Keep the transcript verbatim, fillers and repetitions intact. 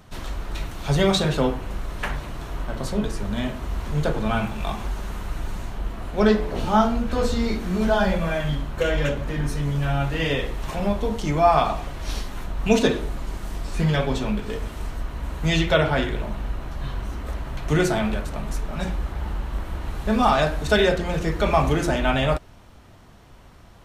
はじめましての人、やっぱそうですよね。見たことないもんな。これ半年ぐらい前にいっかいやってるセミナーで、この時はもう一人セミナー講師呼んでて、ミュージカル俳優のブルーさん呼んでやってたんですけどね。でまあふたりでやってみた結果、まあ、ブルーさんいらねえな